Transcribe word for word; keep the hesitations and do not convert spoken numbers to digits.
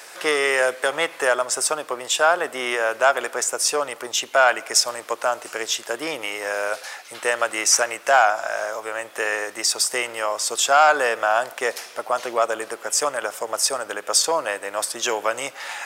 che permette all'amministrazione provinciale di dare le prestazioni principali che sono importanti per i cittadini eh, in tema di sanità, eh, ovviamente di sostegno sociale, ma anche per quanto riguarda l'educazione e la formazione delle persone, dei nostri giovani,